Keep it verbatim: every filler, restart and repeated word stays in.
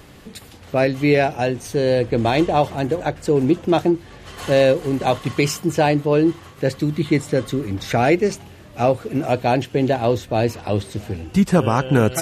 weil wir als äh, Gemeinde auch an der Aktion mitmachen äh, und auch die Besten sein wollen, dass du dich jetzt dazu entscheidest, auch einen Organspendeausweis auszufüllen. Dieter Wagner